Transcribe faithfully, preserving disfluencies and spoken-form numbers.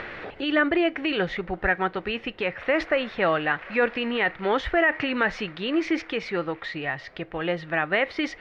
Η λαμπρή εκδήλωση που πραγματοποιήθηκε χθες τα είχε όλα. Γιορτινή ατμόσφαιρα, κλίμα συγκίνησης και αισιοδοξίας και πολλές βραβεύσεις